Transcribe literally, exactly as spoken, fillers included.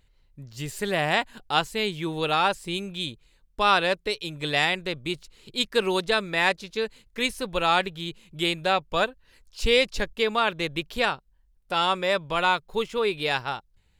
जिसलै असें युवराज सिंह गी भारत ते इंग्लैंड दे बिच्च इक रोजा मैच च क्रिस ब्राड गी गेंदा पर छे छक्के मारदे दिक्खेआ तां में बड़ा खुश होई गेआ हा।